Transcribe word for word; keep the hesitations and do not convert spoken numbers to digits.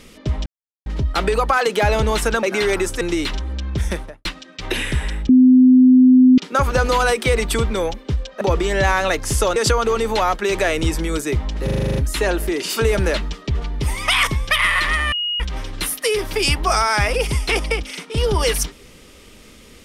And big up all the girls, you know, so them like the ready stindy. None of them don't like hear the truth, no. About being long like son. They sure don't even want to play Guyanese music. Them selfish. Flame them. Stevie boy, you is